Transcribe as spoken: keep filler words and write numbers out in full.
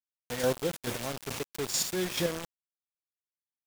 They are lifted onto the precision